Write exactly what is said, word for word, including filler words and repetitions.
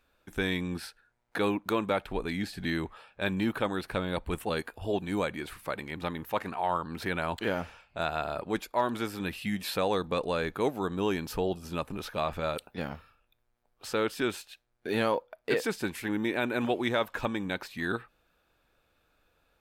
things go going back to what they used to do, and newcomers coming up with like whole new ideas for fighting games. I mean, fucking ARMS, you know? Yeah. Uh, which ARMS isn't a huge seller, but like over a million sold is nothing to scoff at. Yeah. So it's just, you know, it's it, just interesting to me. And, and what we have coming next year,